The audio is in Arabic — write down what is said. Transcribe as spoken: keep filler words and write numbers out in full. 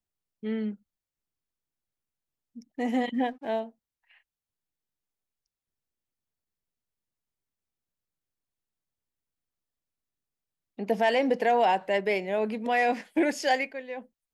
إمم. آه. أنت فعليًا بتروّق على التعبان، اللي هو جيب مَيّة ورُش عليه كل يوم.